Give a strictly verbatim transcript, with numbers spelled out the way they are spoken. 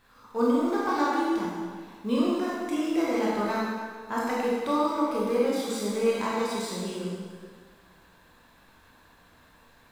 o ni una palabrita, ni una tilde de la Torá, hasta que todo lo que debe suceder haya sucedido.